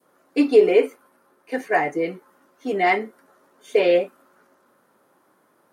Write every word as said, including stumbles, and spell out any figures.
ei gilydd, cyffredin, hunain, lle.